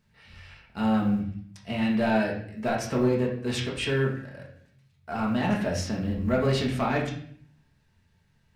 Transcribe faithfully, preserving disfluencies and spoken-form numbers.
Um, and uh, that's the way that the scripture uh, manifests him. In Revelation five,